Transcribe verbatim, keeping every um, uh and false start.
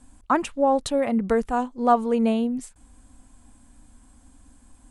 Aren't Walter and Bertha lovely names?